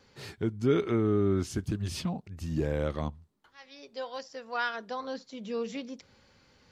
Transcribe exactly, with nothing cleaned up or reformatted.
de euh, cette émission d'hier. Ravi de recevoir dans nos studios Judith